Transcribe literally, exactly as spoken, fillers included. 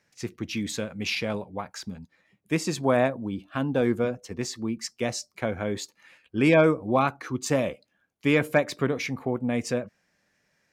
producer Michelle Waxman. This is where we hand over to this week's guest co-host, Leo Wakute, V F X production coordinator.